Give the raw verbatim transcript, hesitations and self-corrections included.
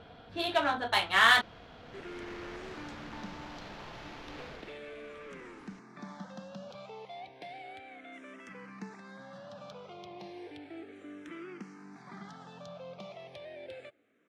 ที่กำลังจะแต่งงาน